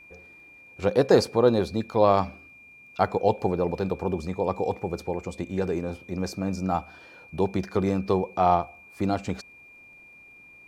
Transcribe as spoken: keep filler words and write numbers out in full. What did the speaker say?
že é té ef sporene vznikla ako odpoveď, alebo tento produkt vznikol ako odpoveď spoločnosti í á dé Investments na dopyt klientov a finančných